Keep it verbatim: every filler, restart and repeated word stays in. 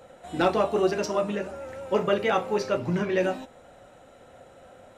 ना तो आपको रोजे का सवाब मिलेगा और बल्कि आपको इसका गुनाह मिलेगा।